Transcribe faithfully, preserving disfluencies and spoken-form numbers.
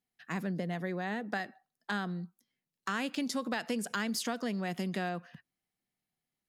I haven't been everywhere, but um, I can talk about things I'm struggling with and go,